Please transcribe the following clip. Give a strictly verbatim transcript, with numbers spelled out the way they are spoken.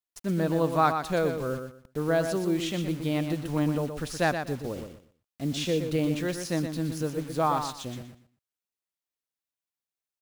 the middle of October, the resolution began to dwindle perceptibly and showed dangerous symptoms of exhaustion.